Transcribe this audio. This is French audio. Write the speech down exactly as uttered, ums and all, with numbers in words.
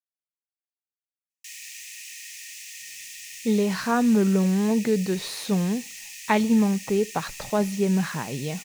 Les rames longues de sont alimentées par troisième rail.